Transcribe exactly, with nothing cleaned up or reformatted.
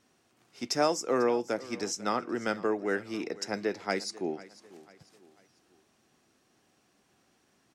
He tells Earl that he does not remember where he attended high school.